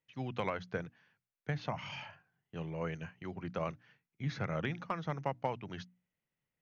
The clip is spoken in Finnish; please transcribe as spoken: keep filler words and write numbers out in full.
juutalaisten Pesach, jolloin juhlitaan Israelin kansan vapautumista